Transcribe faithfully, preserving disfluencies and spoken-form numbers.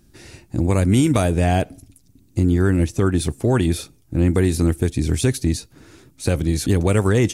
And what I mean by that, and you're in your thirties or forties, and anybody's in their fifties or sixties, seventies, you know, whatever age,